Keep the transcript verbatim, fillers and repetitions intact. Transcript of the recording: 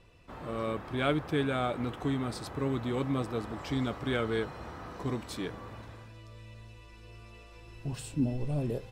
prijavitelja nad kojima se sprovodi odmazda zbog čina prijave korupcije. Ušli smo u ralje